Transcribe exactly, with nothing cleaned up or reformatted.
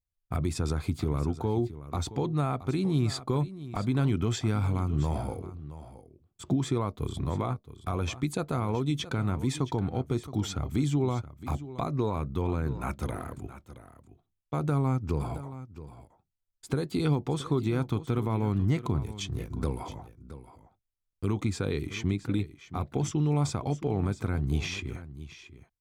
aby sa zachytila rukou a spodná prinízko, aby na ňu dosiahla nohou. Skúsila to znova, ale špicatá lodička na vysokom opätku sa vyzula a padla dole na trávu. Padala dlho. Z tretieho poschodia to trvalo nekonečne dlho. Ruky sa jej šmykli a posunula sa o pol metra nižšie.